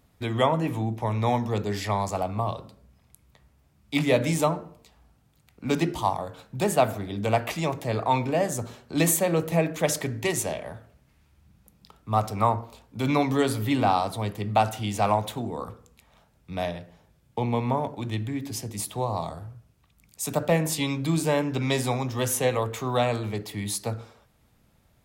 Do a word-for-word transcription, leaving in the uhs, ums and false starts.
le rendez-vous pour nombre de gens à la mode. Il y a dix ans, le départ, dès avril, de la clientèle anglaise laissait l'hôtel presque désert. Maintenant, de nombreuses villas ont été bâties alentour. Mais au moment où débute cette histoire, c'est à peine si une douzaine de maisons dressaient leurs tourelles vétustes